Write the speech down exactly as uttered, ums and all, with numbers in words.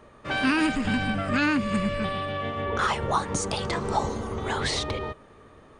I once ate a whole roasted